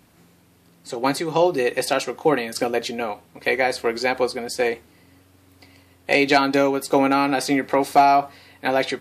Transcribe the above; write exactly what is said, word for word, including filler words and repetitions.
So once you hold it, it starts recording. It's going to let you know. Okay, guys? For example, it's going to say, hey, John Doe, what's going on? I seen your profile, and I liked your